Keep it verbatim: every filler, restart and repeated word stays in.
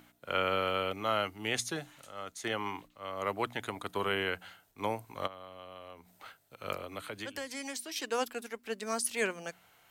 э, на месте э, тем э, работникам, которые, ну, э, э, находились... Это отдельный случай, да, вот, который продемонстрировано.